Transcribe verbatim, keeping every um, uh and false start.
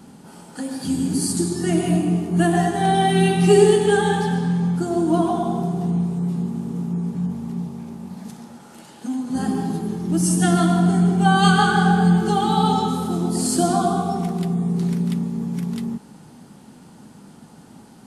I used to think that I could not go on. No, life was nothing but an awful song.